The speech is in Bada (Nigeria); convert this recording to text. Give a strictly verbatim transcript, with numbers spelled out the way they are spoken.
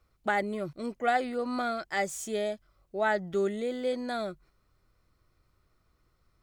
kpanio nkloa yoma asie wadolele na